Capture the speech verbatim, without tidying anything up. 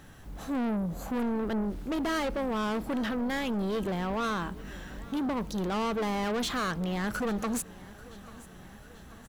โหคุณมันไม่ได้ปะวะคุณทำหน้าอย่างนี้อีกแล้วอ่ะนี่บอกกี่รอบแล้วว่าฉากเนี้ยคือมันต้อง